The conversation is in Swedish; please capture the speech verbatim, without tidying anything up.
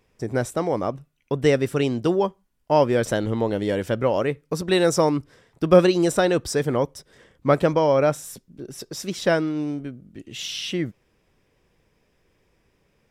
till nästa månad. Och det vi får in då avgör sen hur många vi gör i februari. Och så blir det en sån, då behöver ingen signa upp sig för något. Man kan bara swisha en tjugo